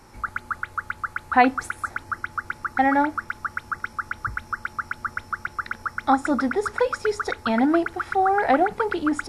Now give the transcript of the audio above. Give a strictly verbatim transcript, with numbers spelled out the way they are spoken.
pipes. I don't know. Also, did this place used to animate before? I don't think it used to